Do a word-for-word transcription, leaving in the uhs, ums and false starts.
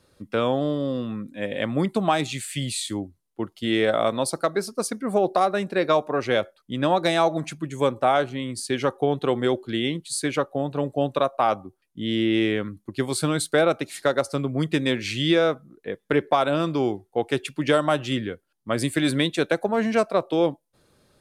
Então, é, é muito mais difícil, porque a nossa cabeça está sempre voltada a entregar o projeto e não a ganhar algum tipo de vantagem, seja contra o meu cliente, seja contra um contratado. E porque você não espera ter que ficar gastando muita energia é, preparando qualquer tipo de armadilha. Mas, infelizmente, até como a gente já tratou